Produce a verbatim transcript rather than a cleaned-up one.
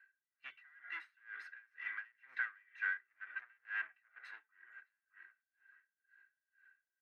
He currently serves as a managing director in the Paladin Capital Group.